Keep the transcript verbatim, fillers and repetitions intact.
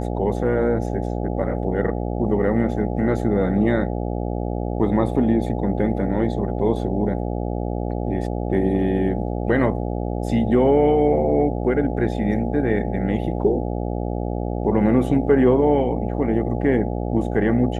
cosas, este, para poder pues, lograr una, ci- una ciudadanía pues más feliz y contenta, ¿no? Y sobre todo segura. Este, bueno, si yo fuera el presidente de, de México, por lo menos un periodo, híjole, yo creo que buscaría mucho